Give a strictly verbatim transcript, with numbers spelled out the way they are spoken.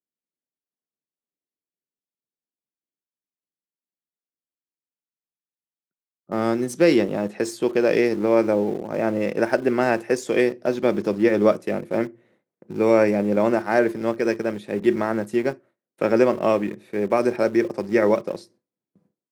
آآ نسبيًا، يعني تحسّه كده إيه، اللي هو لو يعني إلى حدٍ ما هتحسّه إيه، أشبه بتضييع الوقت يعني فاهم؟ اللي هو يعني لو أنا عارف إن هو كده، كده مش هيجيب معاه نتيجة، فغالبًا آه، بي في بعض الحالات بيبقى تضييع وقت أصلًا.